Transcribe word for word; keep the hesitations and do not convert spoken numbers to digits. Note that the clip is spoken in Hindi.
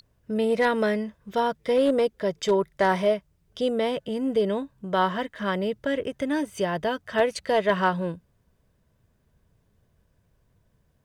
मेरा मन वाकई में कचोटता है कि मैं इन दिनों बाहर खाने पर इतना ज्यादा खर्च कर रहा हूँ।